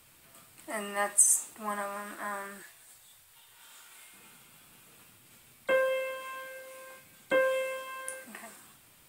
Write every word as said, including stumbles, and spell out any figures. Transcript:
And that's one of them. Um,